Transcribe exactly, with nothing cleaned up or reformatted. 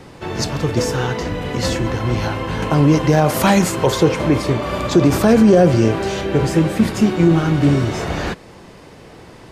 It's part of the sad history that we have. And we, there are five of such plates here. So the five we have here represent fifty human beings.